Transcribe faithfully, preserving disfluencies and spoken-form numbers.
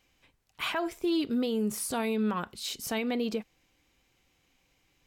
Healthy means so much, so many different